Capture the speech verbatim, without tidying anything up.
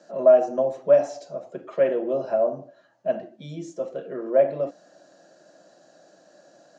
lies northwest of the crater Wilhelm and east of the irregular